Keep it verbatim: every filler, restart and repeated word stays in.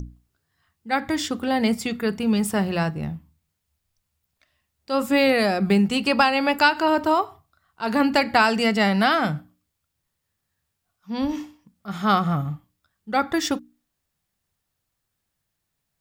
Doctor Shukla ने स्वीकृति में सर हिला दिया। तो फिर बिनती के बारे में क्या कहा था? अगहन तक टाल दिया जाए ना? हम्म हाँ हाँ। डॉक्टर शुक्ला